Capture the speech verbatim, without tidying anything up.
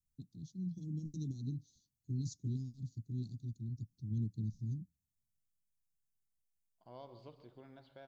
عشان الحوار برضه بعدين الناس كلها عارفة كل أكلك اللي أنت بتعمله كده، فاهم؟ اه بالظبط، يكون الناس فعلا